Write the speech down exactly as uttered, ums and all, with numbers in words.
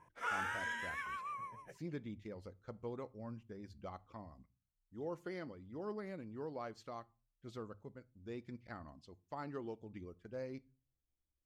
compact tractors. See the details at Kubota Orange Days dot com. Your family, your land, and your livestock deserve equipment they can count on. So find your local dealer today.